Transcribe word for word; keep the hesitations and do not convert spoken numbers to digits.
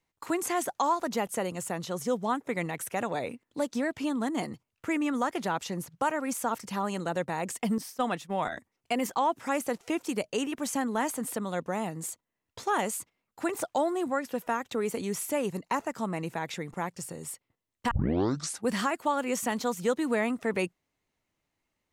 Quince has all the jet-setting essentials you'll want for your next getaway, like European linen, premium luggage options, buttery soft Italian leather bags, and so much more. And is all priced at fifty to eighty percent less than similar brands. Plus, Quince only works with factories that use safe and ethical manufacturing practices. With high-quality essentials you'll be wearing for vacation.